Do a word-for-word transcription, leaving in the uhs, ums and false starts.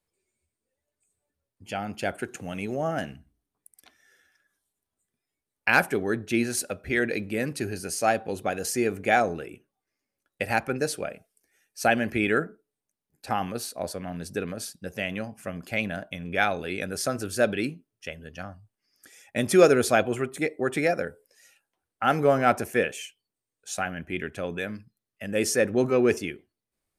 John chapter twenty-one. Afterward, Jesus appeared again to his disciples by the Sea of Galilee. It happened this way. Simon Peter, Thomas, also known as Didymus, Nathanael from Cana in Galilee, and the sons of Zebedee, James and John, and two other disciples were, to- were together. I'm going out to fish, Simon Peter told them, and they said, we'll go with you.